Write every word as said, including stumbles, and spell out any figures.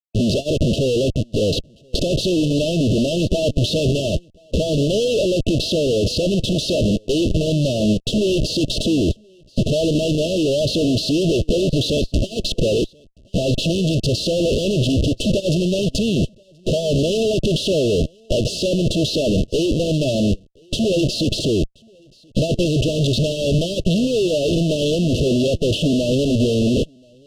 these out-of-control electric bills. Stocks are ninety to ninety-five percent now. Call May Electric Solar at seven two seven, eight one nine, two eight six two. You call them right now, you'll also receive a thirty percent tax credit by changing to solar energy for two thousand nineteen. Call May Electric Solar at seven two seven, eight one nine, two eight six two. Matt Baker joins us now. Matt, you were uh, in Miami for the F S U Miami game.